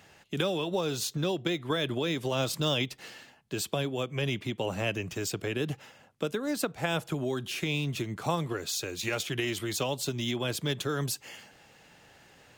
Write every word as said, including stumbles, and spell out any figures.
You know, it was no big red wave last night, despite what many people had anticipated. But there is a path toward change in Congress, as yesterday's results in the U S midterms